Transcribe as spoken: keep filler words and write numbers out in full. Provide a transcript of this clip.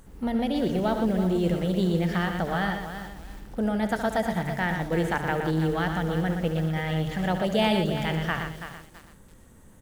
มันไม่ได้อยู่ที่ว่าคุณนนท์ดีหรือไม่ดีนะคะแต่ว่าคุณนนท์น่าจะเข้าใจสถานการณ์ของบริษัทเราดีว่าตอนนี้มันเป็นยังไงทางเราก็แย่อยู่เหมือนกันค่ะ